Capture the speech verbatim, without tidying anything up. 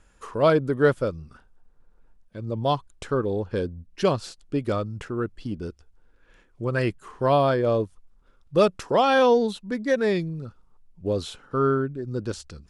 cried the Gryphon, and the Mock Turtle had just begun to repeat it, when a cry of "The trial's beginning!" was heard in the distance.